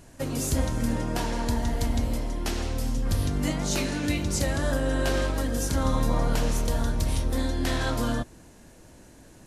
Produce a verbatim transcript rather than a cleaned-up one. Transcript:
When you said goodbye, then you returned when the storm was done, and now we're